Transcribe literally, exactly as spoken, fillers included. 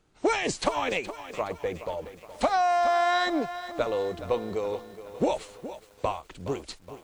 Where's Tiny? cried Big Bob. Fang! bellowed Bungo. Woof! barked Brute.